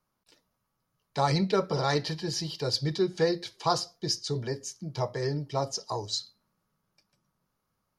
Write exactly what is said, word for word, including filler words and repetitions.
Dahinter breitete sich das Mittelfeld fast bis zum letzten Tabellenplatz aus.